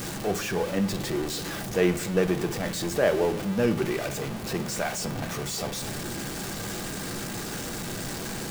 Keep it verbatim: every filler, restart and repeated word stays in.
offshore entities, they've levied the taxes there. Well, nobody, I think, thinks that's a matter of substance.